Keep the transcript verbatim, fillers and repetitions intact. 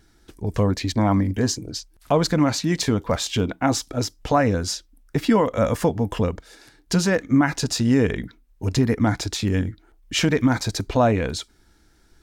authorities now mean business. I was going to ask you two a question. As as players, if you're at a football club, does it matter to you, or did it matter to you? Should it matter to players